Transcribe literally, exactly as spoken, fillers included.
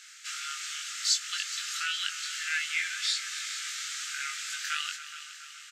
split pilot that I use. I don't know the pilot.